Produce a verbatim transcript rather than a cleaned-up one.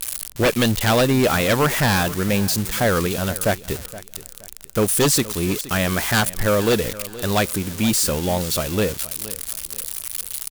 What mentality I ever had remains entirely unaffected. Though physically I am half paralytic and likely to be so long as I live.